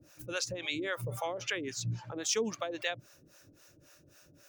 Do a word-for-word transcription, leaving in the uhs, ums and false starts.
at this time of year for forestry, it's, and it shows by the depth